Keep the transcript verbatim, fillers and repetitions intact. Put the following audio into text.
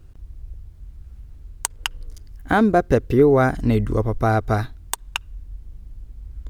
Amba pɛprɛwa na adua papaapa.